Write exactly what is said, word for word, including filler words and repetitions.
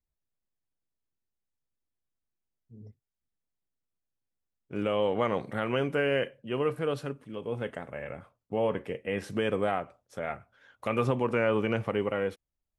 Lo, bueno, realmente yo prefiero ser piloto de carrera, porque es verdad, o sea, ¿cuántas oportunidades tú tienes para ir para eso?